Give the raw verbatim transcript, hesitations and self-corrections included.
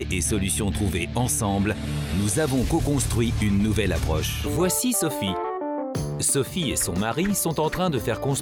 et solutions trouvées ensemble, nous avons co-construit une nouvelle approche. Voici Sophie. Sophie et son mari sont en train de faire construire